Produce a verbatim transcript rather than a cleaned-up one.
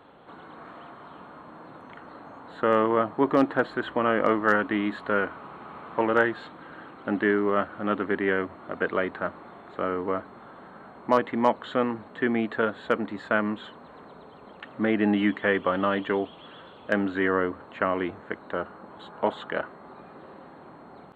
So uh, we'll go and test this one out over the Easter holidays and do uh, another video a bit later. So uh, Mighty Moxon two meter seventy sems, made in the U K by Nigel, M zero Charlie Victor Oscar.